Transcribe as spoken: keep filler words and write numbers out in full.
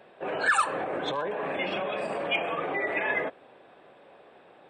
Sorry? Can you show us?